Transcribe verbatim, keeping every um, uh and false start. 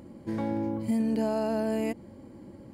and I